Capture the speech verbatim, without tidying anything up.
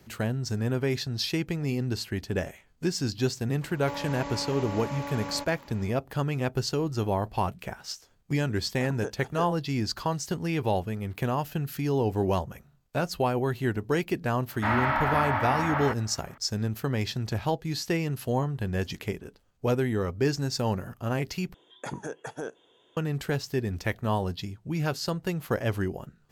trends and innovations shaping the industry today. This is just an introduction episode of what you can expect in the upcoming episodes of our podcast. We understand that technology is constantly evolving and can often feel overwhelming. That's why we're here to break it down for you and provide valuable insights and information to help you stay informed and educated. Whether you're a business owner, an I T person interested in technology, we have something for everyone.